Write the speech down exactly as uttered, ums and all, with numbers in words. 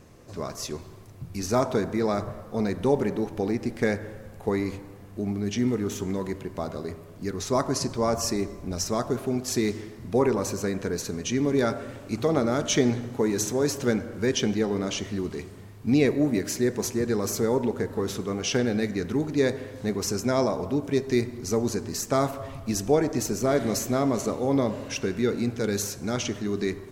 situaciju. I zato je bila onaj dobri duh politike koji u Međimurju su mnogi pripadali. Jer u svakoj situaciji, na svakoj funkciji borila se za interese Međimurja i to na način koji je svojstven većem dijelu naših ljudi. Nije uvijek slijepo slijedila sve odluke koje su donešene negdje drugdje, nego se znala oduprijeti, zauzeti stav, izboriti se zajedno s nama za ono što je bio interes naših ljudi